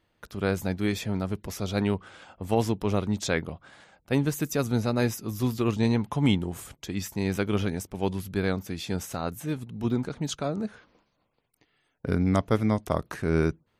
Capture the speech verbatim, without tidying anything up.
które znajduje się na wyposażeniu wozu pożarniczego. Ta inwestycja związana jest z uzdrożnieniem kominów. Czy istnieje zagrożenie z powodu zbierającej się sadzy w budynkach mieszkalnych? Na pewno tak.